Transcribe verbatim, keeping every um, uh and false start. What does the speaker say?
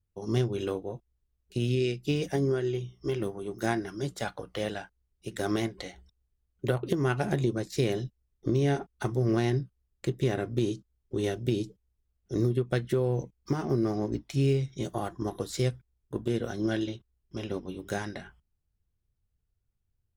me wi lobo kiye ki anywali me lobo Uganda me cako tela i gamente. Dok i mwaka alip acel mia abungwen ki pyerabic wi abic nucu pa jo ma onongo gitye i ot moko cik gubedo anywali me lobo Uganda.